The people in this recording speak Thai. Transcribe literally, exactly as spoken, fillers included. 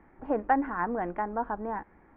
เห็นปัญหาเหมือนกันป่ะครับเนี่ย